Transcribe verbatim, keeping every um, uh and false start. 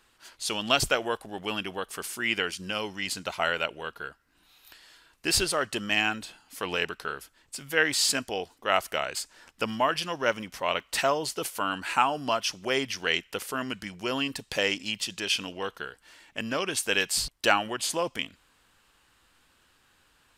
So unless that worker were willing to work for free, there's no reason to hire that worker. This is our demand for labor curve. It's a very simple graph, guys. The marginal revenue product tells the firm how much wage rate the firm would be willing to pay each additional worker. And notice that it's downward sloping.